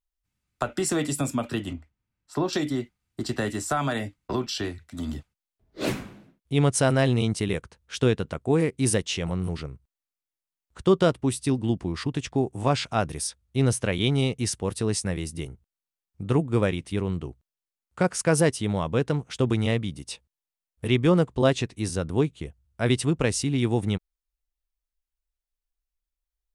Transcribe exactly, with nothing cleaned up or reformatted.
Подписывайтесь на Smart Reading. Слушайте и читайте самые лучшие книги. Эмоциональный интеллект. Что это такое и зачем он нужен? Кто-то отпустил глупую шуточку в ваш адрес, и настроение испортилось на весь день. Друг говорит ерунду. Как сказать ему об этом, чтобы не обидеть? Ребенок плачет из-за двойки, а ведь вы просили его внимания.